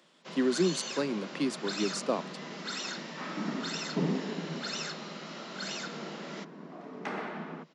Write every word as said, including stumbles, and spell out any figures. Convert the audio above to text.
He resumes playing the piece where he had stopped.